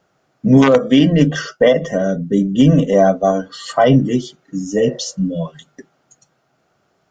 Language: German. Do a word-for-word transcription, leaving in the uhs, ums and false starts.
Nur wenig später beging er wahrscheinlich Selbstmord.